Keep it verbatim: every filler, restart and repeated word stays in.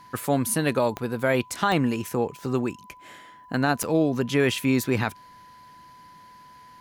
Reform Synagogue with a very timely thought for the week. And that's all the Jewish Views we have